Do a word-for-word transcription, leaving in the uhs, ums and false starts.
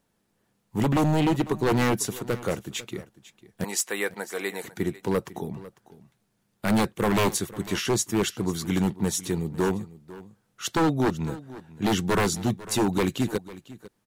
Влюбленные люди поклоняются фотокарточке. Они стоят на коленях перед платком. Они отправляются в путешествие, чтобы взглянуть на стену дома. Что угодно, лишь бы раздуть те угольки,